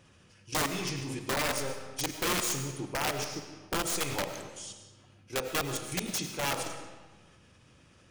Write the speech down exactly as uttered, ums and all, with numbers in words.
de origem duvidosa, de preço muito baixo ou sem rótulos. Já temos vinte casos